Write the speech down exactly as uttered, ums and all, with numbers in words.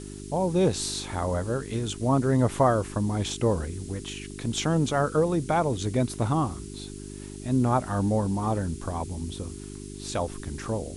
All this, however, is wandering afar from my story, which concerns our early battles against the Hans, and not our more modern problems of self-control.